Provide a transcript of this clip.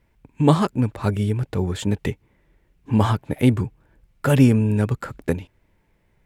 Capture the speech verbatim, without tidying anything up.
ꯃꯍꯥꯛꯅ ꯐꯥꯒꯤ ꯑꯃ ꯇꯧꯕꯁꯨ ꯅꯠꯇꯦ, ꯃꯍꯥꯛꯅ ꯑꯩꯕꯨ ꯀꯔꯦꯝꯅꯕ ꯈꯛꯇꯅꯤ꯫